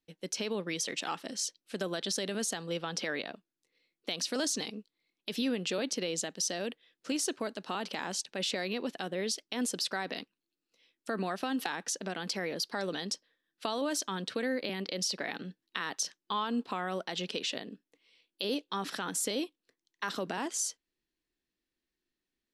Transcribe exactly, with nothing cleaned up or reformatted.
the Table Research Office for the Legislative Assembly of Ontario. Thanks for listening. If you enjoyed today's episode, please support the podcast by sharing it with others and subscribing. For more fun facts about Ontario's Parliament, follow us on Twitter and Instagram at onparleducation et en français arrobas